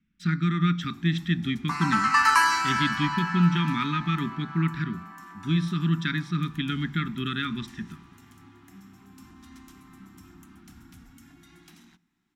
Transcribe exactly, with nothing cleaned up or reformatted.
ସାଗରର ଛତିଶଟି ଦ୍ୱୀପକୁ ନେଇ ଏହି ଦ୍ୱୀପପୁଞ୍ଜ ମାଲାବାର ଉପକୂଳଠାରୁ ଦୁଇଶହରୁ ଚାରିଶହ କିଲୋମିଟର ଦୂରରେ ଅବସ୍ଥିତ।